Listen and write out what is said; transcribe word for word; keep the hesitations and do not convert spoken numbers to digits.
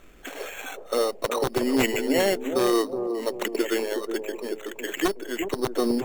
подходы не меняются на протяжении вот этих нескольких лет, и чтобы там